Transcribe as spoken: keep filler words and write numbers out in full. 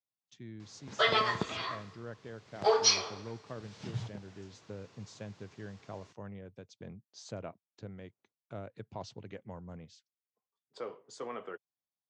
to C C S and direct air capture, the low carbon fuel standard is the incentive here in California that's been set up to make uh, it possible to get more monies. So, so one of their